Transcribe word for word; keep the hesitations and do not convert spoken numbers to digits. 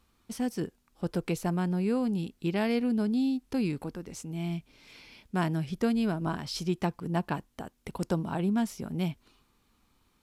さず仏様のようにいられるのにということですね。まあ、あの人にはまあ知りたくなかったってこともありますよね。